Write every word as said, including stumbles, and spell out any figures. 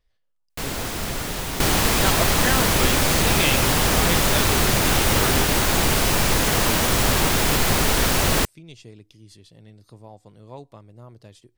Now, apparently, singing de financiële crisis en in het geval van Europa, met name tijdens de